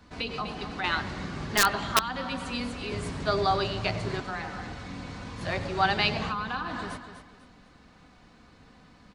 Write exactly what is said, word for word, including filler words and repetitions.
feet off the ground. Now the harder this is, is the lower you get to the ground. So if you want to make it harder, just